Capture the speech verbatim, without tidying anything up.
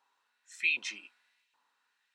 Fiji.